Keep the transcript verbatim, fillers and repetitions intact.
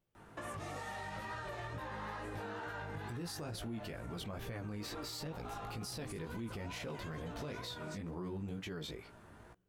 This last weekend was my family's seventh consecutive weekend sheltering in place in rural New Jersey.